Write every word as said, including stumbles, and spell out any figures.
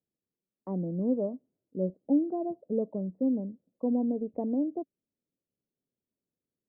A menudo, los húngaros lo consumen como medicamento